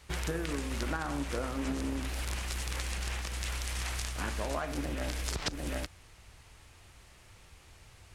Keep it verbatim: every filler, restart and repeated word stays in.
to the mountains. That's all I can think of.